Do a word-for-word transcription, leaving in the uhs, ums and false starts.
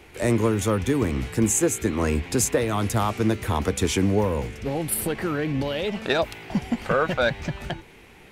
anglers are doing consistently to stay on top in the competition world. The old flicker rig blade? Yep, perfect.